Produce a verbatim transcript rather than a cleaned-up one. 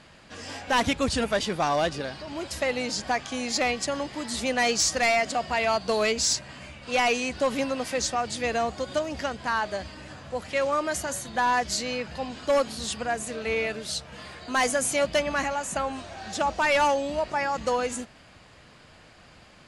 Tá aqui curtindo o festival, Adira? Tô muito feliz de estar aqui, gente. Eu não pude vir na estreia de Opaió dois. E aí tô vindo no Festival de Verão. Tô tão encantada, porque eu amo essa cidade, como todos os brasileiros. Mas assim, eu tenho uma relação de Opaió um, Opaió dois.